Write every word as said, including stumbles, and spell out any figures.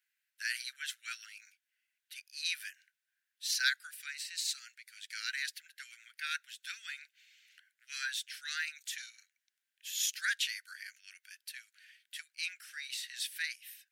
that he was willing to even sacrifice his son because God asked him to do it. And what God was doing was trying to stretch Abraham a little bit, to, to increase his faith.